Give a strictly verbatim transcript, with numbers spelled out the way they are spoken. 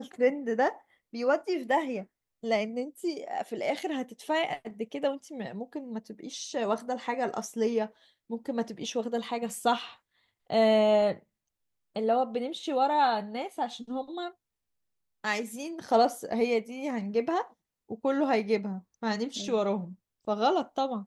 الtrend ده بيودّي في داهية، لإن أنتِ في الآخر هتدفعي قد كده وأنتِ م ممكن ما تبقيش واخدة الحاجة الأصلية، ممكن ما تبقيش واخدة الحاجة الصح، آآ اللي هو بنمشي ورا الناس عشان هُم عايزين خلاص هي دي هنجيبها وكلّه هيجيبها، فهنمشي إمم. وراهم، فغلط طبعًا.